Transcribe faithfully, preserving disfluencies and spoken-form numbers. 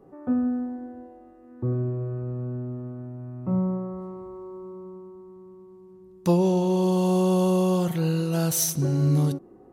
Por las noches